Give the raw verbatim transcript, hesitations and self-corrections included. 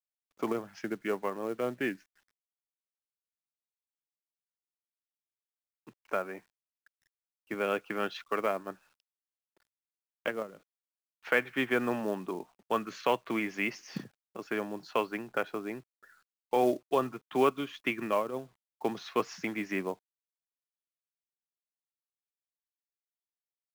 Tu lembras assim da pior forma? É literalmente isso. Tá bem. Aqui, aqui vamos discordar, mano. Agora, preferes viver num mundo onde só tu existes, ou seja, um mundo sozinho, estás sozinho, ou onde todos te ignoram como se fosses invisível?